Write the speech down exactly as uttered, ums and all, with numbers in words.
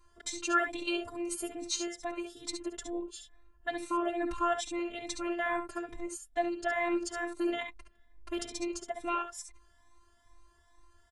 to drive the ink on the signatures by the heat of the torch, and folding the parchment into a narrow compass, then the diameter of the neck, put it into the flask.